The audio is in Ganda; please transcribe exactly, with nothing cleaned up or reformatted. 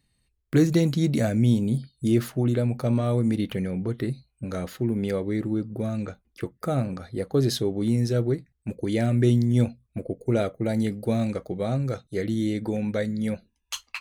Pulezidenti Idi Amin yeefuulira mukama we Milton Obote ng'afulumye wabweru w'eggwanga kyokka nga yakozesa obuyinza bwe mu kuyamba ennyo mu kukulaakulanya eggwanga kubanga yali yeegomba nnyo.